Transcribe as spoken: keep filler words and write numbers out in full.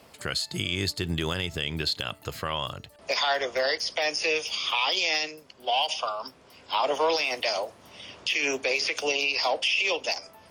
Trustees didn't do anything to stop the fraud. They hired a very expensive, high-end law firm out of Orlando to basically help shield them.